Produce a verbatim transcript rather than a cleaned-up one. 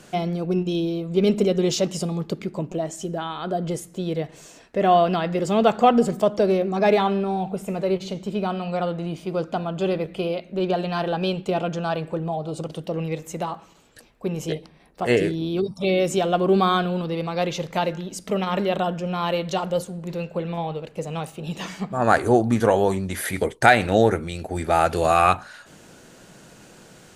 quindi ovviamente gli adolescenti sono molto più complessi da, da gestire, però no, è vero, sono d'accordo sul fatto che magari hanno, queste materie scientifiche hanno un grado di difficoltà maggiore perché devi allenare la mente a ragionare in quel modo, soprattutto all'università, quindi sì, E, e- infatti oltre sì, al lavoro umano uno deve magari cercare di spronarli a ragionare già da subito in quel modo, perché sennò è finita. ma, ma io mi trovo in difficoltà enormi in cui vado a